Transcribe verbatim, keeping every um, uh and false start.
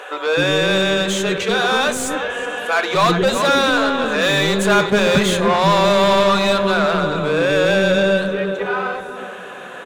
قلب شکست فریاد بزن ای تپش های قلب